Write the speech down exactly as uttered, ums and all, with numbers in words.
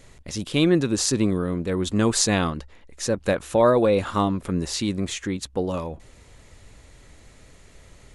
As he came into the sitting room, there was no sound, except that faraway hum from the seething streets below.